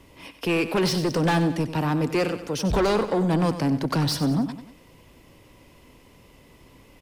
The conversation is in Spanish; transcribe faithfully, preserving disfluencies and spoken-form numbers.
¿Qué, ¿Cuál es el detonante para meter pues, un color o una nota en tu caso, ¿no?